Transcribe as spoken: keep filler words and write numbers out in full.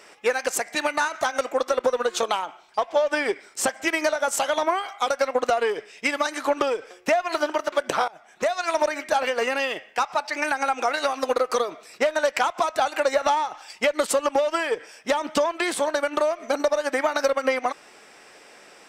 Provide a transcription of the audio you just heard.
எனக்கு சக்தி வேண்டா, தாங்கள் கொடுத்தல் போதும் என்று சொன்னார். அப்போது சக்தி நீங்களாக சகலமா அடக்கணும் கொடுத்தாரு. இது வாங்கி கொண்டு தேவர்கள் துன்புறுத்தப்பட்டார். தேவர்கள் முறையிட்டார்கள், ஏனே காப்பாற்றுங்கள், நாங்கள் நம் கவலையில் வந்து கொண்டிருக்கிறோம், எங்களை காப்பாற்ற ஆள் கிடையாதா என்று சொல்லும் போது யாம் தோன்றி சோழனை வென்றோம், வென்ற பிறகு தெய்வானுகிற பண்ணி